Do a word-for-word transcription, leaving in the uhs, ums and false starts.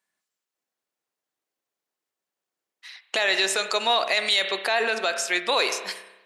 Claro, ellos son como en mi época los Backstreet Boys.